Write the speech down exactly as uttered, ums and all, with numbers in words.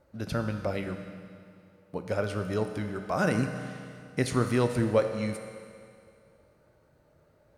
determined by your what God has revealed through your body. It's revealed through what you've